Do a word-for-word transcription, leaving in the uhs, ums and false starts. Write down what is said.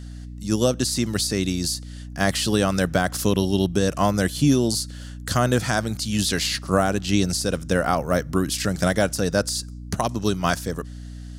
You love to see Mercedes actually on their back foot a little bit, on their heels, kind of having to use their strategy instead of their outright brute strength. And I got to tell you, that's probably my favorite.